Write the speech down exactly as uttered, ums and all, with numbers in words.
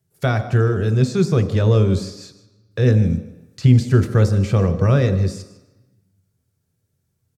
factor, and this was like Yellow's and Teamsters president Sean O'Brien, his